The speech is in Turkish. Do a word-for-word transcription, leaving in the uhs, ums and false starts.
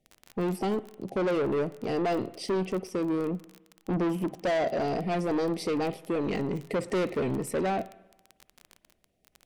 O yüzden kolay oluyor. Yani ben şeyi çok seviyorum. Buzlukta e, her zaman bir şeyler tutuyorum yani. Köfte yapıyorum mesela.